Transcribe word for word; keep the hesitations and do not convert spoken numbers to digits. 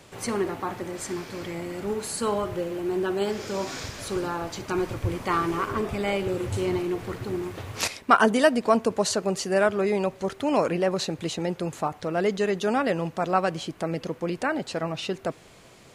Da parte del senatore Russo dell'emendamento sulla città metropolitana, anche lei lo ritiene inopportuno? Ma al di là di quanto possa considerarlo io inopportuno, rilevo semplicemente un fatto: la legge regionale non parlava di città metropolitane, c'era una scelta